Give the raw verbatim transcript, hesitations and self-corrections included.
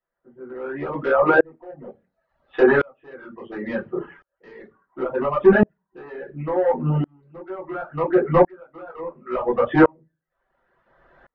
Se dijo que habla de cómo se debe hacer el procedimiento. Eh, las reclamaciones eh, no, no, quedó clara, no, no queda claro la votación